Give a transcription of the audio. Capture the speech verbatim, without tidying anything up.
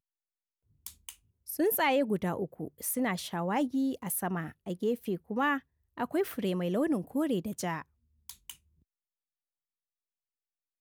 Tsuntsaye guda uku suna shawagi a sama, a gefe kuma akwai fure mai launin kore da ja.